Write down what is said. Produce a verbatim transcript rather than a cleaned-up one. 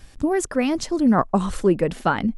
Nora's grandchildren are awfully good fun.